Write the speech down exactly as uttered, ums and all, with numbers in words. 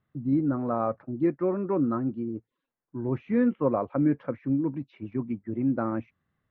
디 낭라 총계 조른조 난기 로슌 조라 함유 탑슝 루비 지족이 유림당